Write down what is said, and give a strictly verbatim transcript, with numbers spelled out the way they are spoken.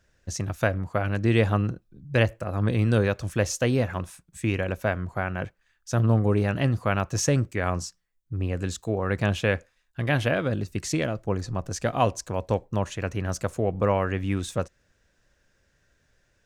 med sina fem stjärnor. Det är det han berättar. Han är nöjd att de flesta ger han fyra eller fem stjärnor. Sen om någon går igen en stjärna, att det sänker hans medelscore. Det kanske, han kanske är väldigt fixerad på liksom att det ska, allt ska vara top notch hela tiden. Han ska få bra reviews för att